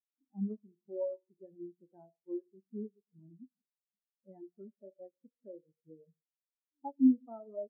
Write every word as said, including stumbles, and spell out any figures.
I'm looking forward to getting into God's Word with you this morning. And first I'd like to pray with you. Heavenly Father, I